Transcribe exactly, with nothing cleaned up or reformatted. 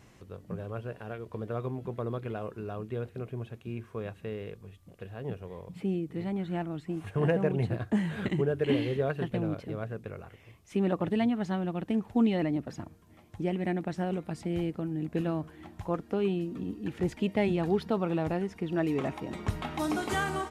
Porque además, ahora comentaba con, con Paloma que la, la última vez que nos fuimos aquí fue hace pues, tres años. O... Sí, tres años y algo, sí. Una eternidad. Una eternidad. Llevas el, pelo, llevas el pelo largo. Sí, me lo corté el año pasado, me lo corté en junio del año pasado. Ya el verano pasado lo pasé con el pelo corto y, y, y fresquita y a gusto, porque la verdad es que es una liberación. Cuando ya no